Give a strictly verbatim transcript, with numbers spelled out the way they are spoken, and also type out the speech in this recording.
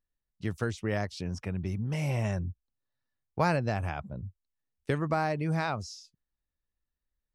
your first reaction is going to be, man, why did that happen? If you ever buy a new house,